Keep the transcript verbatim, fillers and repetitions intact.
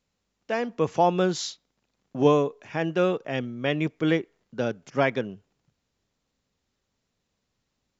ten performers will handle and manipulate the dragon